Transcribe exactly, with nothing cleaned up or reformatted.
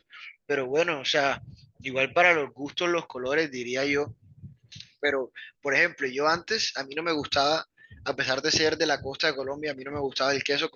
Pero bueno, o sea, igual para los gustos, los colores, diría yo. Pero, por ejemplo, yo antes, a mí no me gustaba, a pesar de ser de la costa de Colombia, a mí no me gustaba el queso